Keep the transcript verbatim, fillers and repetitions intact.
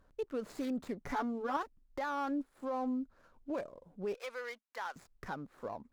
It will seem to come right down from, well, wherever it does come from.